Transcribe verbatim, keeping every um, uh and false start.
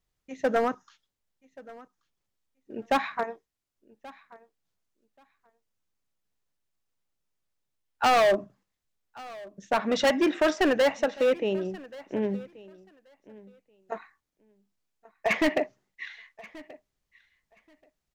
في صدمات في صدمات صح صح صح اه صح، مش هدي الفرصة ان ده يحصل فيا تاني. امم امم صح.